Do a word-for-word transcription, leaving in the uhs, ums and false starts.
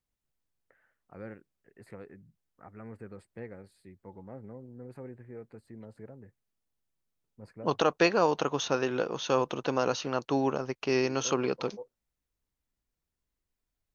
A ver, es que eh, hablamos de dos pegas y poco más, ¿no? ¿No me sabría decir otra así más grande, más claro? Otra pega, otra cosa del, o sea, otro tema de la asignatura, de que Sí, no es o- o- obligatorio. o-